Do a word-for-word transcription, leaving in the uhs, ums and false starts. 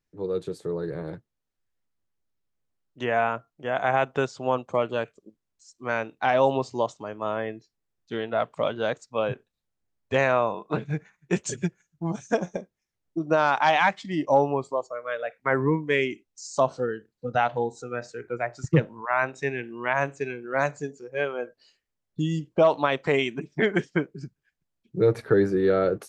Well, that's just for like, eh. Yeah, yeah, I had this one project, man, I almost lost my mind during that project, but damn, it's nah, I actually almost lost my mind. Like my roommate suffered for that whole semester because I just kept ranting and ranting and ranting to him, and he felt my pain. That's crazy. Yeah, it's